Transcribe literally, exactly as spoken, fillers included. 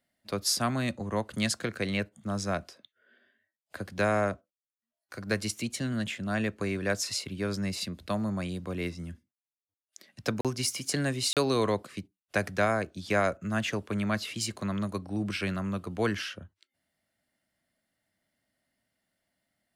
тот самый урок несколько лет назад, когда, когда действительно начинали появляться серьезные симптомы моей болезни. Это был действительно веселый урок, ведь тогда я начал понимать физику намного глубже и намного больше.